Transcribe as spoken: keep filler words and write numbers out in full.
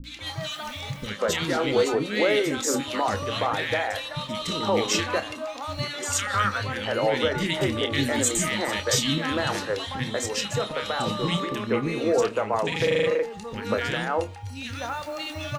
本箱为 way too smart to buy that. Holy that. Had already taken the enemy's camp at Qi Mountain and was just about to reap the rewards of our victory. But now,